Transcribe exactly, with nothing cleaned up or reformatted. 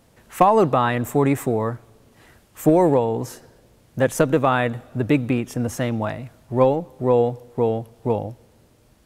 Followed by, in forty-four, four rolls that subdivide the big beats in the same way. Roll, roll, roll, roll.